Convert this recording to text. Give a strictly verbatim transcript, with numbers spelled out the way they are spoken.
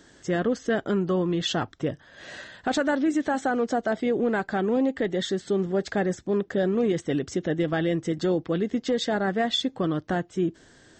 rusă în două mii șapte. Așadar, vizita s-a anunțat a fi una canonică, deși sunt voci care spun că nu este lipsită de valențe geopolitice și ar avea și conotații